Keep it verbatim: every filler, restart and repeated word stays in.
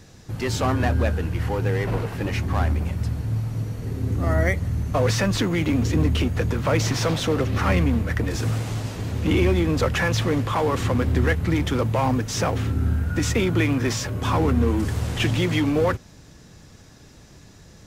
Disarm that weapon before they're able to finish priming it. Alright. Our sensor readings indicate that the device is some sort of priming mechanism. The aliens are transferring power from it directly to the bomb itself. Disabling this power node should give you more